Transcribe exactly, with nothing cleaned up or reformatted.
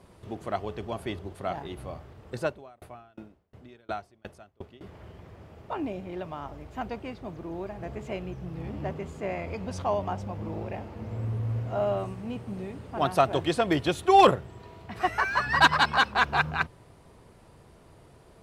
boekvraag, wat ik een Facebook-vraag ja. even. Is dat waar van die relatie met Santoki? Oh nee, helemaal niet. Santoki is mijn broer en dat is hij niet nu. Dat is, uh, ik beschouw hem als mijn broer. Uh, niet nu. Want Santoki is een beetje stoer.